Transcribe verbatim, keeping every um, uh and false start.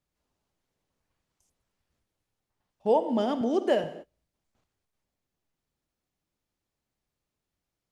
Romã muda?